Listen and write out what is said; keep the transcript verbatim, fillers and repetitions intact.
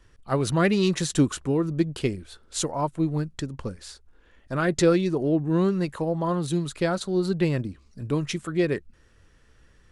I was mighty anxious to explore the big caves, so off we went to the place. And I tell you, the old ruin they call Montezuma's Castle is a dandy, and don't you forget it.